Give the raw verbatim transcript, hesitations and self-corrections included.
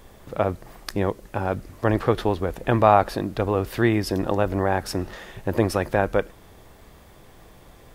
uh, you know, uh, running Pro Tools with M box and double oh threes and eleven racks and, and things like that. But